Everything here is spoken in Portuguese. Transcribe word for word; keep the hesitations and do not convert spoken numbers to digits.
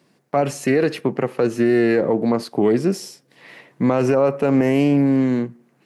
parceira, tipo, pra fazer algumas coisas, mas ela também